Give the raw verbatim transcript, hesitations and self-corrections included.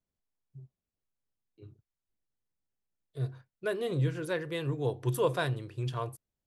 嗯嗯，那那你就是在这边如果不做饭，你们平常